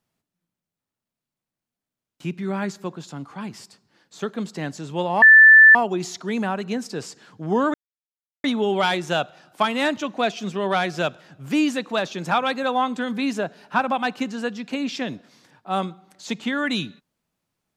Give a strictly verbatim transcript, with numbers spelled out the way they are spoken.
Keep your eyes focused on Christ. Circumstances will always scream out against us. Worry will rise up. Financial questions will rise up. Visa questions. How do I get a long-term visa? How about my kids' education? Um, security.